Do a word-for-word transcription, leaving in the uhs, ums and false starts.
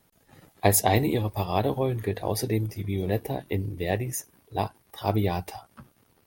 Als eine ihrer Paraderollen gilt außerdem die Violetta in Verdis "La Traviata".